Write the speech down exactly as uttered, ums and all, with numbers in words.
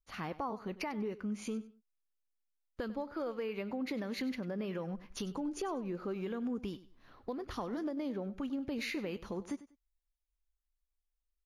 财报和战略更新。本播客为人工智能生成的内容仅供教育和娱乐目的，我们讨论的内容不应被视为投资。